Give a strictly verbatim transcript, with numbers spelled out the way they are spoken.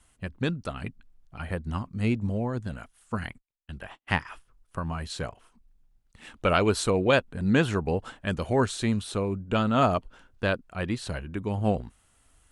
At midnight I had not made more than a franc and a half for myself. But I was so wet and miserable, and the horse seemed so done up, that I decided to go home.